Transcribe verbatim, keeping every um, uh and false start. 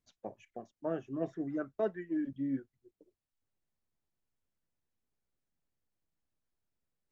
pas, je pense pas, je m'en souviens pas du, du,